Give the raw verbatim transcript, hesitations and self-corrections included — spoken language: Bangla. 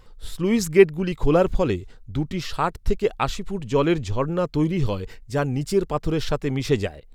স্লুইস গেটগুলি খোলার ফলে দুটি ষাট থেকে আশি ফুট জলের ঝর্ণা তৈরি হয়, যা নীচের পাথরের সাথে মিশে যায়।